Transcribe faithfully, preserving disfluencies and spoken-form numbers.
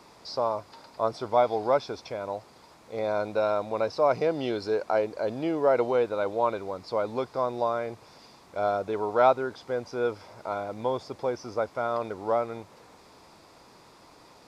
saw on Survival Russia's channel, and um, when I saw him use it, I, I knew right away that I wanted one. So I looked online. Uh, they were rather expensive. Uh, most of the places I found running